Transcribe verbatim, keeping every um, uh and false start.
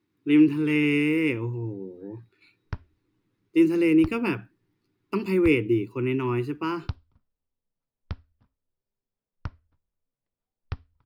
ริมทะเล โอ้โฮ ริมทะเลนี่ก็แบบต้องไพรเวตสิ คนน้อย ๆ ใช่เปล่า?